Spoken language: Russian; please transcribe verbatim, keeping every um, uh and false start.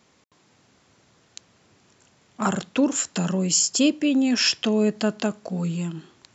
артур второй степени что это такое